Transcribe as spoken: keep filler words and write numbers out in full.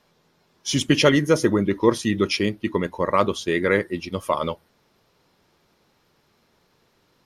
Si specializza seguendo i corsi di docenti come Corrado Segre e Gino Fano.